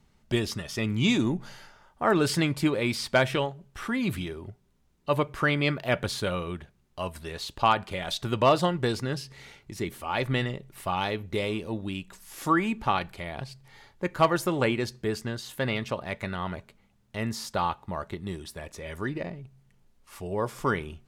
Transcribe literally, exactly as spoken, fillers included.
business. And you are listening to a special preview of a premium episode of this podcast. The Buzz on Business is a five-minute, five-day-a-week free podcast that covers the latest business, financial, economic, and stock market news. That's every day for free